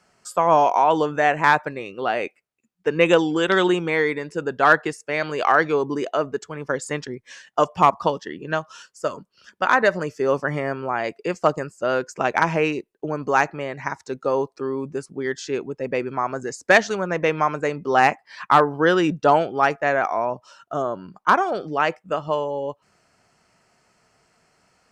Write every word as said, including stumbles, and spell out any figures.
saw all of that happening. Like, the nigga literally married into the darkest family, arguably, of the twenty-first century of pop culture, you know? So, but I definitely feel for him. Like, it fucking sucks. Like, I hate when black men have to go through this weird shit with their baby mamas, especially when their baby mamas ain't black. I really don't like that at all. Um, I don't like the whole...